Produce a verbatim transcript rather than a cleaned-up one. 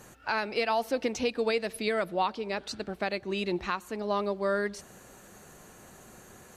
Um, it also can take away the fear of walking up to the prophetic lead and passing along a word.